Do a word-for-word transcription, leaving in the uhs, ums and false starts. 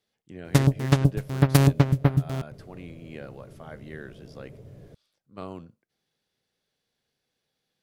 you know, here, here's the difference in uh, twenty, uh, what, five years is like Moan